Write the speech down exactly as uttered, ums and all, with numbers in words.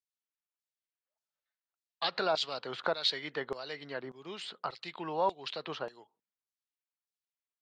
Atlas bat euskaraz egiteko ahaleginari buruz artikulu hau gustatu zaigu.